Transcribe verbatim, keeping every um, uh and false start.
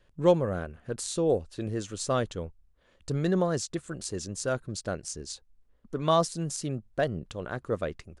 Romoran had sought, in his recital, to minimise differences in circumstances, but Marsden seemed bent on aggravating them.